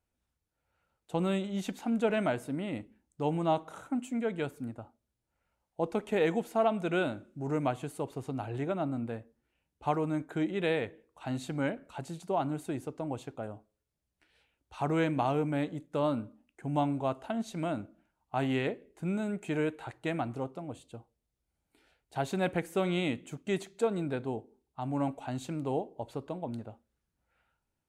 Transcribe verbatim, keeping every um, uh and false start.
저는 이십삼 절의 말씀이 너무나 큰 충격이었습니다. 어떻게 애굽 사람들은 물을 마실 수 없어서 난리가 났는데 바로는 그 일에 관심을 가지지도 않을 수 있었던 것일까요? 바로의 마음에 있던 교만과 탐심은 아예 듣는 귀를 닫게 만들었던 것이죠. 자신의 백성이 죽기 직전인데도 아무런 관심도 없었던 겁니다.